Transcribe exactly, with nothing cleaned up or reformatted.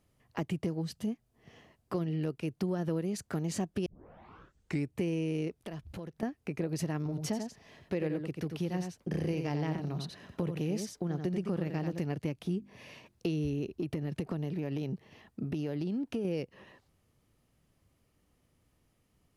a ti te guste, con lo que tú adores, con esa piel que te transporta, que creo que serán muchas, muchas pero, pero lo que, que tú quieras regalarnos, regalarnos porque es un auténtico regalo, regalo tenerte aquí y, y tenerte con el violín. Violín que